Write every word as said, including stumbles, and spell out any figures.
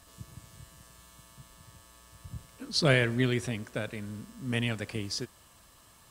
So I really think that in many of the cases,